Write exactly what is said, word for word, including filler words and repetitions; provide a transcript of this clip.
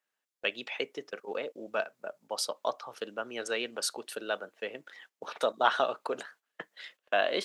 باجيب حتة الرقاق وب ب باسقّطها في البامية زي البسكوت في اللبن فاهم، واطلّعها وآكلها فقشطة